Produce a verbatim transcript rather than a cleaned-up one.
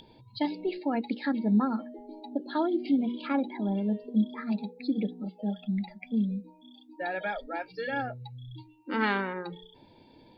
Just before it becomes a moth, the polyphemus caterpillar lives inside a beautiful silken cocoon. That about wraps it up. Ah.